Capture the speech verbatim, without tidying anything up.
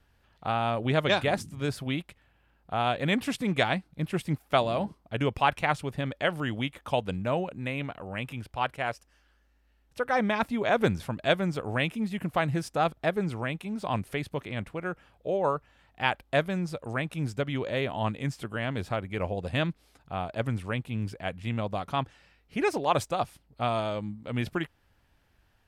Uh, we have a yeah. guest this week, uh, an interesting guy, interesting fellow. I do a podcast with him every week called the No Name Rankings Podcast. It's our guy Matthew Evans from Evans Rankings. You can find his stuff, Evans Rankings, on Facebook and Twitter, or at Evans Rankings W A on Instagram is how to get a hold of him. Uh, Evans Rankings at gmail dot com. He does a lot of stuff. Um, I mean, it's pretty